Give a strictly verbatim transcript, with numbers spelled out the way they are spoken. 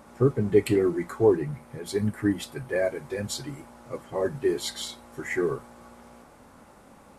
Perpendicular recording has increased the data density of hard disks for sure.